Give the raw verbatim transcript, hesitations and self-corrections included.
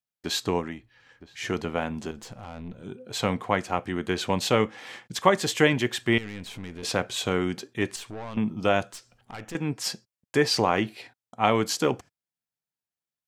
the story should have ended, and so I'm quite happy with this one. So it's quite a strange experience for me, this episode. It's one that I didn't dislike. I would still